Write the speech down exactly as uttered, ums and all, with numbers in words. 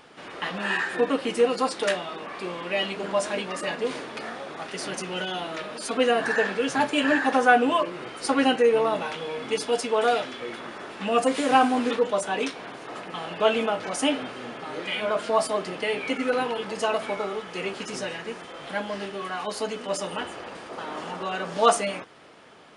हामी फोटो खिचेर जस्ट त्यो र्यालीको पछाडि बसेका थियौँ। त्यसपछिबाट सबैजना त्यता भित्र साथीहरू पनि कता जानु हो सबैजना त्यति बेला भाग्नु हो। त्यसपछिबाट म चाहिँ त्यही राम मन्दिरको पछाडि गल्लीमा पसेँ। त्यहाँ एउटा पसल थियो, त्यहाँ त्यति बेला मैले दुई चारवटा फोटोहरू धेरै खिचिसकेको थिएँ। राम मन्दिरको एउटा औषधि पसलमा म गएर बसेँ।